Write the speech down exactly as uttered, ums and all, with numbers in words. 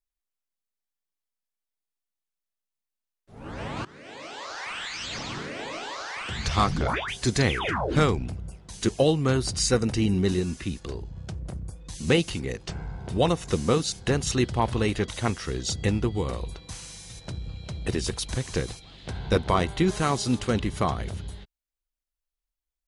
Dhaka, today home to almost seventeen million people, making it one of the most densely populated countries in the world. It is expected that by two thousand twenty-five,